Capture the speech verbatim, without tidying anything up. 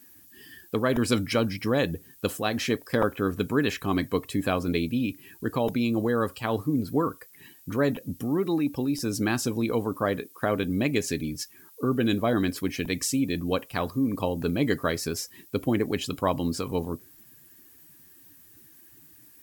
The writers of Judge Dredd, the flagship character of the British comic book two thousand A D, recall being aware of Calhoun's work. Dredd brutally polices massively overcrowded megacities, urban environments which had exceeded what Calhoun called the mega crisis, the point at which the problems of over